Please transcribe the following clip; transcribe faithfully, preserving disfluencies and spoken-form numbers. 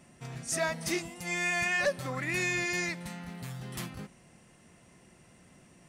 相亲也努力。